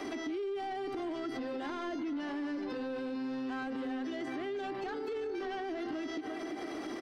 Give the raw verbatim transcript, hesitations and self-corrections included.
qui est trop sur la dunette, a bien blessé le quartier maître qui